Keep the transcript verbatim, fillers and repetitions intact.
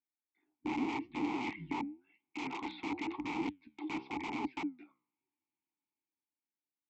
Reste de tuyau quatre cent quatre-vingt-huit trois cent quarante-sept.